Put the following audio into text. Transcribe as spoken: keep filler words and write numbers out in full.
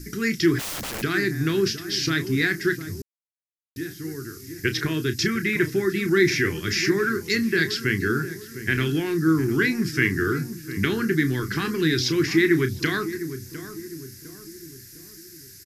to diagnosed psychiatric disorder. It's called the two D to four D ratio, a shorter index finger and a longer ring finger, known to be more commonly associated with dark